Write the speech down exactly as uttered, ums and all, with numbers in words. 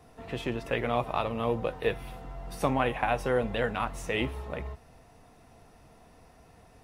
because she's just taken off, I don't know, but if somebody has her and they're not safe, like